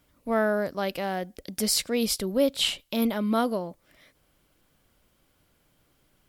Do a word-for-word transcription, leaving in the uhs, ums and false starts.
were like a disgraced witch and a muggle.